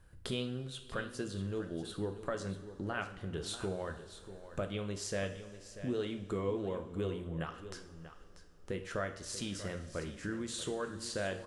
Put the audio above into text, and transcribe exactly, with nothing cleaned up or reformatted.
Kings, princes, and nobles who were present laughed him to scorn, but he only said, "Will you go or will you not?" They tried to seize him, but he drew his sword and said,